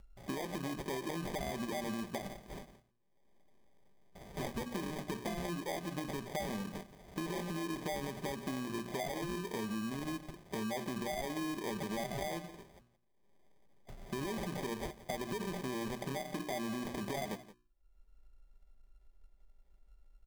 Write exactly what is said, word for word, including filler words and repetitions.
The attributes are inside the attribute box. Now fifteen is to find the attribute requirements. These attribute requirements might be required or unique or multi-valued or directed. Relationships are the business rules that connect the entities together.